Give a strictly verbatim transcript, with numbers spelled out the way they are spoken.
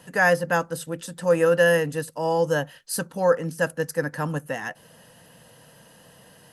you guys about the switch to Toyota and just all the support and stuff that's going to come with that.